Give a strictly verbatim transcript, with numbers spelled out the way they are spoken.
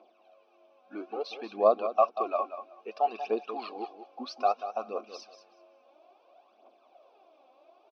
Le nom suédois de Artola est en effet toujours Gustaf Adolfs.